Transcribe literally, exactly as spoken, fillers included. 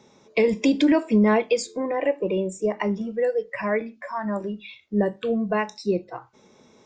El título final es una referencia al libro de Carly Connolly "La tumba quieta".